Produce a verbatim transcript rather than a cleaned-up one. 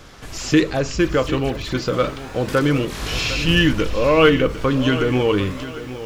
C'est assez perturbant puisque ça va entamer mon shield. Oh, il a pas une gueule d'amour, lui.